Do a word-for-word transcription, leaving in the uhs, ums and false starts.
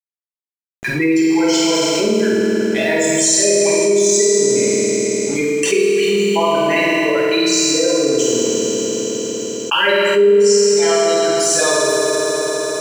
Made much more income, and as you said, when you're sick, when you kick people on the mat for A C L injury, I could see how they could sell